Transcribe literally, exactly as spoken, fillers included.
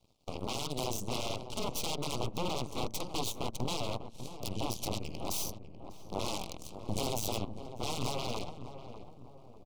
And Ryan is the co chairman of the board for Timbers for Tomorrow, and he's joining us live. Ladies and gentlemen, Ryan, how are you?